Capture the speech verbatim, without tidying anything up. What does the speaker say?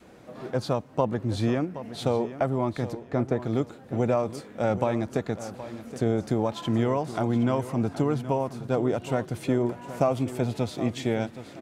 It's a public museum, so everyone can, can take a look without uh, buying a ticket to, to watch the murals. And we know from the tourist board that we attract a few thousand visitors each year.